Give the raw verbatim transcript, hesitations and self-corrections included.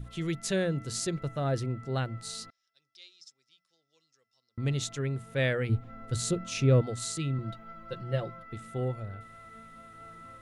He returned the sympathizing glance and gazed with equal wonder upon the ministering fairy, for such she almost seemed, that knelt before her.